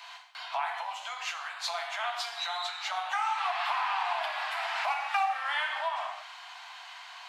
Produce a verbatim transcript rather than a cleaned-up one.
Michaels Dusher inside Johnson. Johnson shot. Got the foul! Another and one.